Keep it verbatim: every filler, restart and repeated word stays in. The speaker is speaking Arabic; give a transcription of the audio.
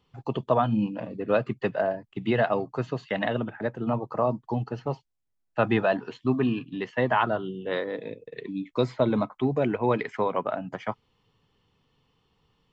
الكتب طبعا دلوقتي بتبقى كبيرة أو قصص، يعني أغلب الحاجات اللي أنا بقرأها بتكون قصص. فبيبقى الأسلوب اللي سايد على ال- القصة اللي مكتوبة اللي هو الإثارة بقى. أنت شخص